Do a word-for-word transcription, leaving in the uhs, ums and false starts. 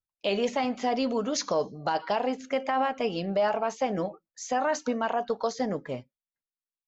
Erizaintzari buruzko bakarrizketa bat egin behar bazenu, zer azpimarratuko zenuke?